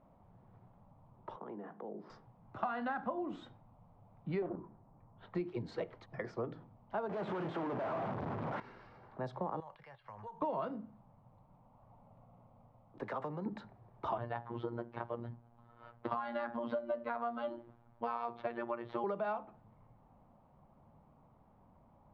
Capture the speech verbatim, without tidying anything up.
Pineapples. Pineapples? You. Stick insect. Excellent. Have a guess what it's all about. There's quite a lot to guess from. Well, go on. The government? Pineapples and the government. Pineapples and the government? Well, I'll tell you what it's all about.